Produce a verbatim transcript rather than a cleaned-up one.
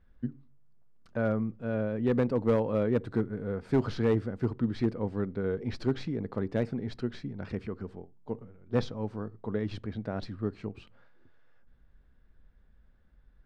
Um, uh, jij bent ook wel, uh, je hebt ook uh, veel geschreven en veel gepubliceerd over de instructie en de kwaliteit van de instructie. En daar geef je ook heel veel co- lessen over, colleges, presentaties, workshops.